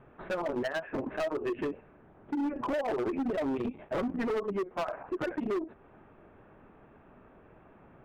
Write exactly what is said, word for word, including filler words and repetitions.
on national television, give me a call or email me, and I'm going to go over your product. It's like you